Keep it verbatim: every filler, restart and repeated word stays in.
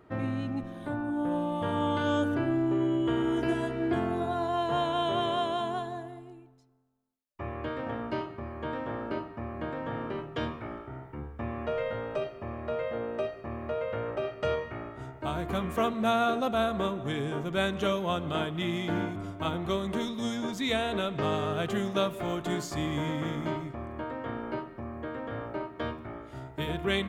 I come from Alabama with a banjo on my knee. I'm going to Louisiana, my true love for to see. It rained